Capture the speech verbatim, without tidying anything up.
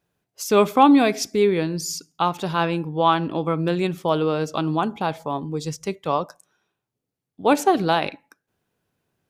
So, from your experience after having won over a million followers on one platform, which is TikTok, what's that like?